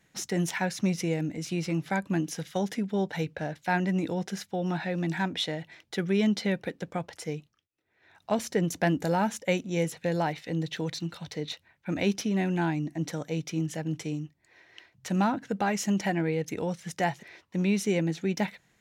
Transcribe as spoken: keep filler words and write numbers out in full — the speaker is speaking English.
Austin's House Museum is using fragments of faulty wallpaper found in the author's former home in Hampshire to reinterpret the property. Austen spent the last eight years of her life in the Chawton cottage, from eighteen oh nine until eighteen seventeen. To mark the bicentenary of the author's death, the museum is redecorated